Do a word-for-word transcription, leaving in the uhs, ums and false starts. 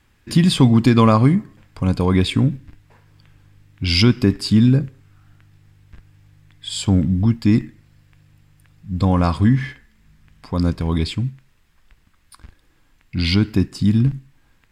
Jetaient-ils son goûter dans la rue? Point d'interrogation. Jetait-il son goûter dans la rue? Point d'interrogation. Jetait-il